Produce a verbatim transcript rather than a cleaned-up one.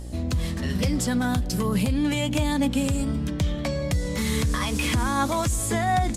Wintermarkt, wohin wir gerne gehen. Ein Karussell